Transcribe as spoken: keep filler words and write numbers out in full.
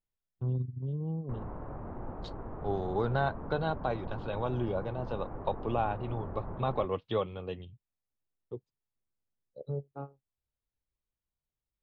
อืมโอ้น่าก็น่าไปอยู่นะแสดงว่าเรือก็น่าจะแบบป๊อปปูล่าที่นู่นปะมากกว่ารถยนต์อะไรอย่างงี้เออ